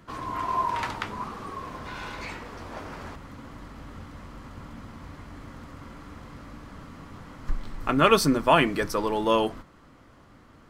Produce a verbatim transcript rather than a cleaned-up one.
I'm noticing the volume gets a little low.